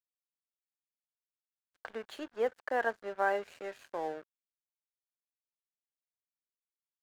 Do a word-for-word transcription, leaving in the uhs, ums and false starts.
включи детское развивающее шоу